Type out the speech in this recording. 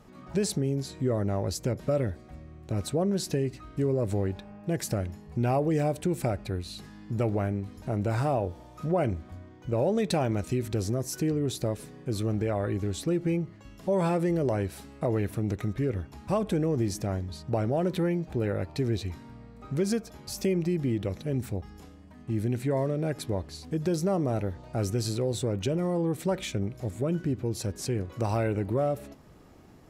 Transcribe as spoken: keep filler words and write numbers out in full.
This means you are now a step better. That's one mistake you will avoid next time. Now we have two factors, the when and the how. When. The only time a thief does not steal your stuff is when they are either sleeping or having a life away from the computer. How to know these times? By monitoring player activity. Visit steam d b dot info. Even if you are on an Xbox, it does not matter, as this is also a general reflection of when people set sail. The higher the graph,